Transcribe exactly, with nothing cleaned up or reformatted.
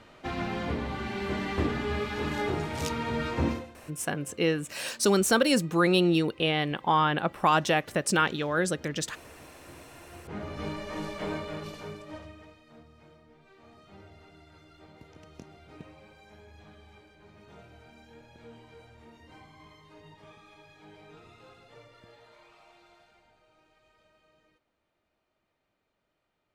sense is, so when somebody is bringing you in on a project that's not yours, like they're just